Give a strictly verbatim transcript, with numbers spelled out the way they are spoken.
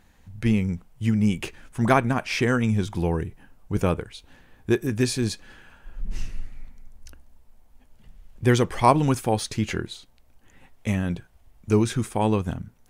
being unique, from God not sharing his glory with others. This is, there's a problem with false teachers and those who follow them